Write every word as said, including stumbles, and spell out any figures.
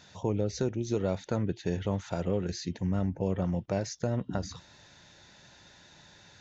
خلاصه روز رفتن به تهران فرا رسید و من بارمو بستم از